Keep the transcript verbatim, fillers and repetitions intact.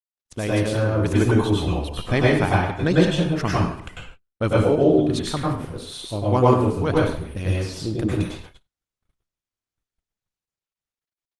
Later, with Licorice Laws proclaimed the fact that nature had triumphed over all the discomforts of one of the working heirs in Connecticut.